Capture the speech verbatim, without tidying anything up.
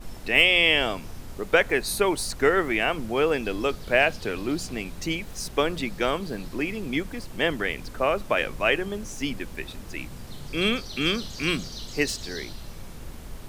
Damn! Rebecca is so scurvy, I'm willing to look past her loosening teeth, spongy gums, and bleeding mucous membranes caused by a vitamin C deficiency. Mm-mm-mm. History.